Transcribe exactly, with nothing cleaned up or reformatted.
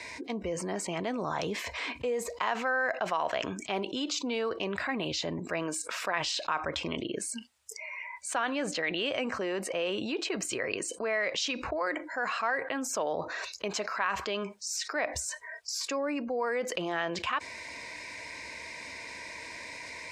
in business and in life, is ever evolving, and each new incarnation brings fresh opportunities. Sonia's journey includes a YouTube series where she poured her heart and soul into crafting scripts, storyboards, and cap-